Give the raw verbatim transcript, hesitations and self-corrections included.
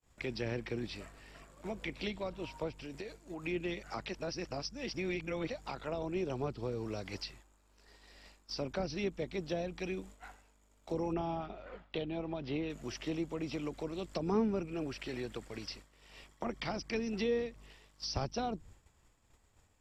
કે જાહેર કર્યું છે એમાં કેટલીક વાતો સ્પષ્ટ રીતે ઉડીને આખે દાસે દાસને આંકડાઓની રમત હોય એવું લાગે છે. સરકારશ્રીએ પેકેજ જાહેર કર્યું, કોરોના ટેન્યુરમાં જે મુશ્કેલી પડી છે લોકોને, તો તમામ વર્ગને મુશ્કેલીઓ તો પડી છે, પણ ખાસ કરીને જે સાચા